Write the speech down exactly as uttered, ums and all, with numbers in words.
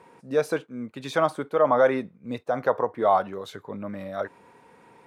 di essere, che ci sia una struttura magari mette anche a proprio agio, secondo me.